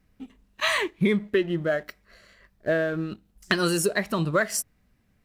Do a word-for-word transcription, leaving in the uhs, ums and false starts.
Geen piggyback. Um, en als hij zo echt aan het weg